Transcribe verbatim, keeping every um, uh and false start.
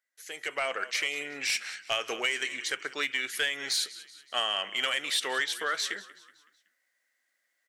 think about or change uh, the way that you typically do things? Um, you know, any stories for us here?